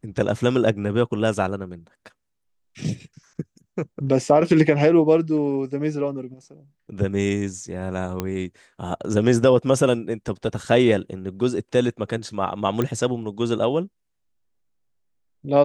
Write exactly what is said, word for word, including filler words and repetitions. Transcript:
انت الافلام الاجنبيه كلها زعلانه منك. بس عارف اللي كان حلو برضو ذا ميز رانر مثلا. ذا ميز يا لهوي. ذا ميز دوت مثلا، انت بتتخيل ان الجزء الثالث ما كانش مع... معمول حسابه من الجزء الاول. لا